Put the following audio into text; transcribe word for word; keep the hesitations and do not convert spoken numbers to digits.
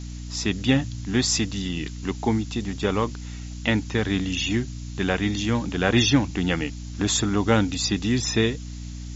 c'est bien le C D I, le comité de dialogue interreligieux de la, religion, de la région de Niamey. Le slogan du C D I, c'est